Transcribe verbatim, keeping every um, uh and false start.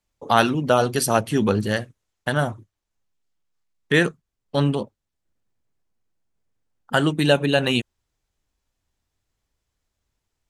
आलू दाल के साथ ही उबल जाए, है ना। फिर उन दो, आलू पीला पीला नहीं।